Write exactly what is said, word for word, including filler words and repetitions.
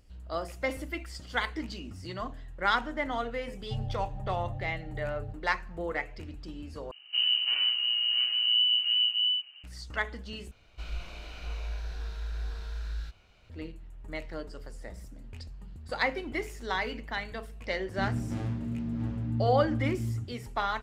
uh, specific strategies, you know, rather than always being chalk talk and uh, blackboard activities or strategies, methods of assessment. So I think this slide kind of tells us all this is part